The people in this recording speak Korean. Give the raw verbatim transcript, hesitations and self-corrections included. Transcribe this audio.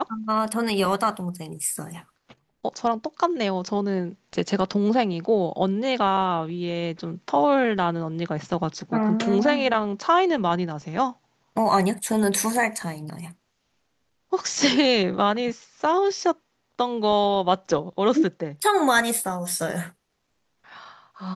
아, 저는 여자 동생 있어요. 어, 저랑 똑같네요. 저는 이제 제가 동생이고 언니가 위에 좀 터울 나는 언니가 있어가지고 그럼 음. 동생이랑 차이는 많이 나세요? 어, 아니요. 저는 두 살 차이 나요. 혹시 많이 싸우셨던 거 맞죠? 어렸을 때. 엄청 많이 싸웠어요.